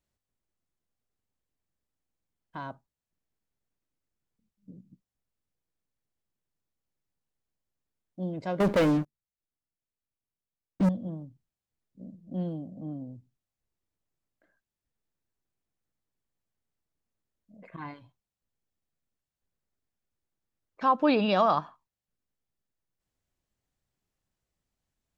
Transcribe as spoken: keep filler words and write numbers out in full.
ครับอืมเท่าที่ก็เป็นอืมอืมอืมอืมใครชอบผู้หญิงเหรอเหรอ